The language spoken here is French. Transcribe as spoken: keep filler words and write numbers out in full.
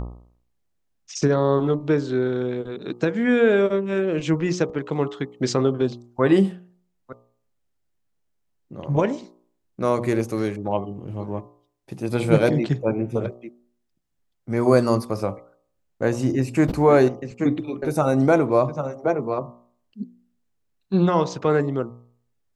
C'est un obèse. euh, T'as vu, euh, j'ai oublié, il s'appelle comment le truc, mais c'est un obèse. Wally? Non. Wally? Non, ok, laisse tomber, je me rappelle, je vois. Putain, toi, je vais Ok, rêver ok. que t'as vu ça. Mais ouais, non, c'est pas ça. Vas-y, est-ce que toi, est-ce que toi, c'est un animal ou pas? Non, c'est pas un animal.